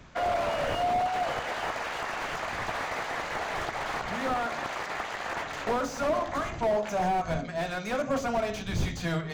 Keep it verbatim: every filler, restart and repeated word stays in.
We are, we're so grateful to have him. And, and the other person I want to introduce you to